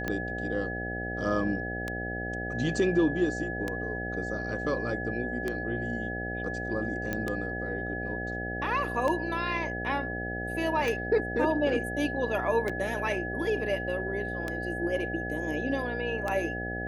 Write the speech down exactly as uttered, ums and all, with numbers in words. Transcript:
played the guitar. Um, do you think there will be a sequel though? Because I, I felt like the movie didn't really particularly end on a very good note. I hope not. I feel like so many sequels are overdone. Like, leave it at the original and just let it be done. You know what I mean? Like,